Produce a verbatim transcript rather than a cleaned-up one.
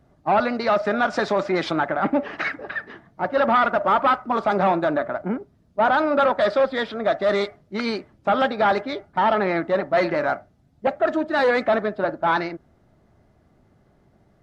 All India sinners association అక్కడ, అఖిల భారత పాపాత్ముల సంఘం ఉందండి అక్కడ. వారందరూ ఒక అసోసియేషన్ గా చేరి ఈ చల్లటి గాలికి కారణం ఏమిటి అని బయలుదేరారు. ఎక్కడ చూసినా ఏమీ కనిపించలేదు. కానీ